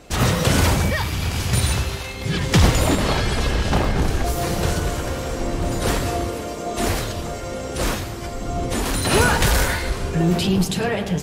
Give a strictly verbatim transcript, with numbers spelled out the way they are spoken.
Blue team's turret has